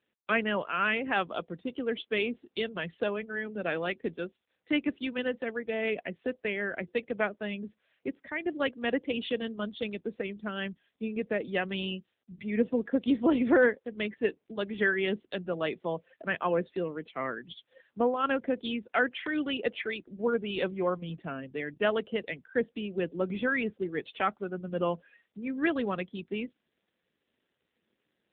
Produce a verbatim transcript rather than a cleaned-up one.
I know I have a particular space in my sewing room that I like to just take a few minutes every day. I sit there, I think about things. It's kind of like meditation and munching at the same time. You can get that yummy, beautiful cookie flavor. It makes it luxurious and delightful, and I always feel recharged. Milano cookies are truly a treat worthy of your me time. They're delicate and crispy with luxuriously rich chocolate in the middle. You really want to keep these.